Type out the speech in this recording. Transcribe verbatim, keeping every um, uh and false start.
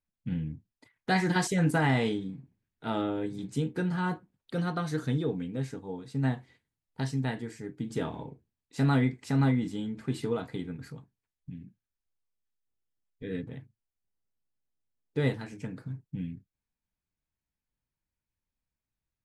嗯，但是他现在呃已经跟他跟他当时很有名的时候，现在他现在就是比较相当于相当于已经退休了，可以这么说。嗯，对对对对，他是政客。嗯